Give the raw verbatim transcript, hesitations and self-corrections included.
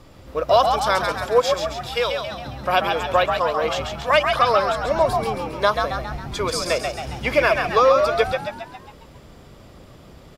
would oftentimes, unfortunately, be killed for having those bright colorations. Bright colors almost mean nothing to a snake. You can have loads of different